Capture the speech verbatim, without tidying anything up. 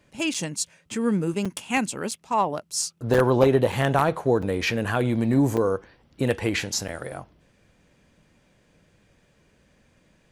patients to removing cancerous polyps. They're related to hand-eye coordination and how you maneuver in a patient scenario.